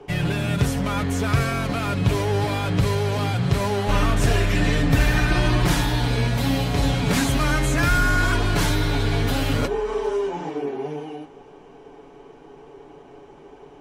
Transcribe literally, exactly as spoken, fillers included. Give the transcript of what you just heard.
It's my time, I know, I know, I know I'm taking it now. It's my time.